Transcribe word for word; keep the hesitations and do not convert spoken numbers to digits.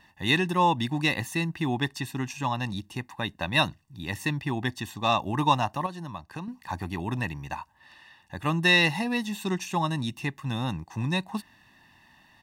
예를 들어 미국의 에스 앤 피 오백 지수를 추정하는 이 티 에프가 있다면 이 에스 앤 피 오백 지수가 오르거나 떨어지는 만큼 가격이 오르내립니다. 그런데 해외 지수를 추정하는 이 티 에프는 국내 코스